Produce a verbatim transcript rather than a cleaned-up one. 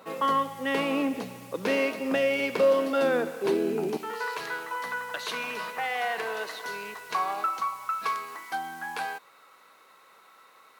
punk named Big Mabel Murphy. She had a sweetheart.